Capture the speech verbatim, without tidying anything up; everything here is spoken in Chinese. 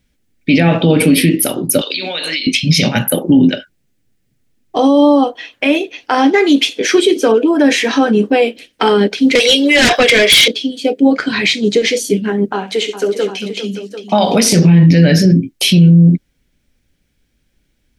比较多出去走走，因为我自己挺喜欢走路的。哦，哎，呃，那你出去走路的时候，你会呃听着音乐，或者是听一些播客，还是你就是喜欢啊、呃，就是走走停停？哦，我喜欢真的是听